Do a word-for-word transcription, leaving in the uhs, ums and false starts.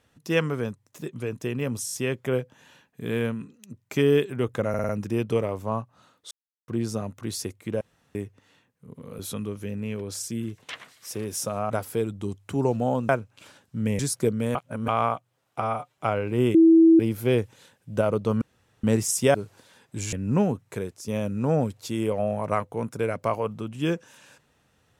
septième, vingt et unième siècle euh, que le calendrier d'oravant soit de plus en plus sécularisé. Ils sont devenus aussi, c'est ça, l'affaire de tout le monde. Mais jusqu'à même à, à aller arriver dans le domaine commercial, nous, chrétiens, nous qui avons rencontré la parole de Dieu,